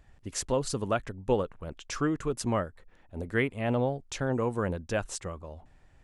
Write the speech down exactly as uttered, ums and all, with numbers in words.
The explosive electric bullet went true to its mark, and the great animal turned over in a death struggle.